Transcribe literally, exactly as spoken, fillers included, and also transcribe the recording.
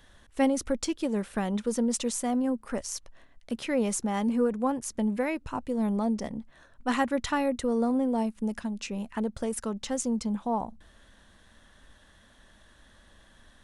Fanny's particular friend was a Mister Samuel Crisp, a curious man who had once been very popular in London, but had retired to a lonely life in the country at a place called Chesington Hall.